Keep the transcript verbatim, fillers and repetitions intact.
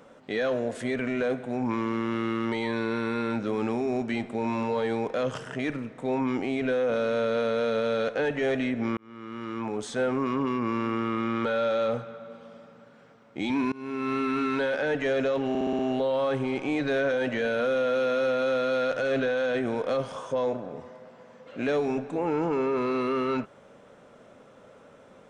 يغفر لكم من ذنوبكم ويؤخركم إلى أجل مسمى إن أجل الله إذا جاء لا يؤخر لو كنت